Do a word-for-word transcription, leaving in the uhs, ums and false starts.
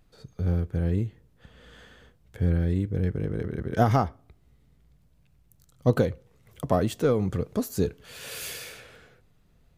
Uh, peraí. Peraí, peraí, peraí, peraí, peraí. Ahá! Ok. Opa, isto é um... Posso dizer?